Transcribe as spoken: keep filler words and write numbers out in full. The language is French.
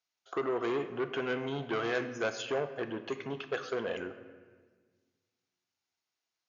coloré, d'autonomie de réalisation et de technique personnelle.